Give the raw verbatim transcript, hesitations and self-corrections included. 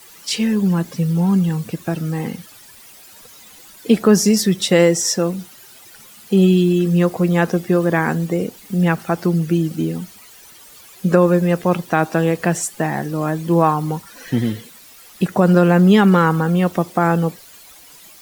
c'è un matrimonio anche per me. E così è successo. E mio cognato più grande mi ha fatto un video dove mi ha portato al castello, al Duomo. Mm-hmm. E quando la mia mamma e mio papà hanno